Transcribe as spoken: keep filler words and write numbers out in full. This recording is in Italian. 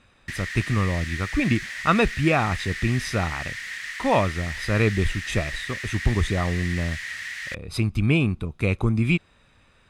tecnologica. Quindi a me piace pensare cosa sarebbe successo, e suppongo sia un eh, sentimento che è condiviso